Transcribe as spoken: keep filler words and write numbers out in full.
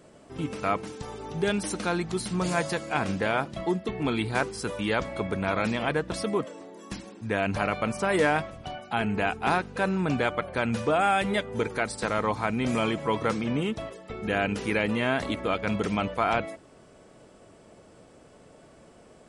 kitab dan sekaligus mengajak Anda untuk melihat setiap kebenaran yang ada tersebut. Dan harapan saya, Anda akan mendapatkan banyak berkat secara rohani melalui program ini, dan kiranya itu akan bermanfaat